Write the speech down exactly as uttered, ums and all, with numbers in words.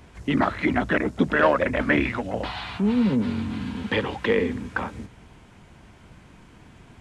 Imagina que eres tu peor enemigo. Mm, pero qué encanto.